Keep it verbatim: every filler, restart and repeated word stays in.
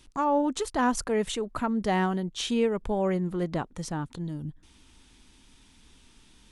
Oh, just ask her if she'll come down and cheer a poor invalid up this afternoon.